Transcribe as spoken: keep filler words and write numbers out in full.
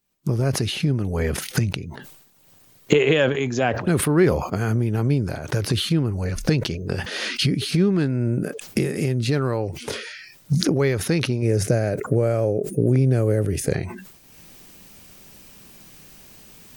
Well, that's a human way of thinking. Yeah, exactly. No, for real. I mean, I mean that. That's a human way of thinking. The human, in general, the way of thinking is that, well, we know everything.